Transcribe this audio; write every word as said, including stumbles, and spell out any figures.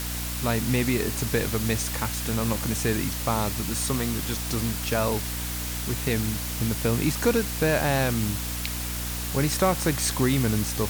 like maybe it's a bit of a miscast, and I'm not going to say that he's bad, but there's something that just doesn't gel with him in the film. He's good at the um when he starts like screaming and stuff